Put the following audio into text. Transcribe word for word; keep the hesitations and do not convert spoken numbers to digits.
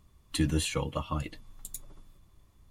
to the shoulder height.